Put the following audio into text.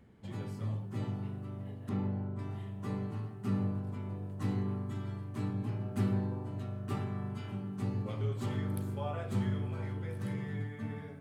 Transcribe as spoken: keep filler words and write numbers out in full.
Jesus song. Quando eu digo fora de uma eu perder,